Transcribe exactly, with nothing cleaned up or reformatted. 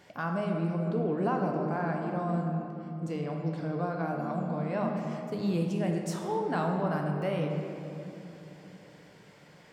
암의 위험도 올라가더라, 이런 이제 연구 결과가 나온 거예요. 그래서 이 얘기가 이제 처음 나온 건 아닌데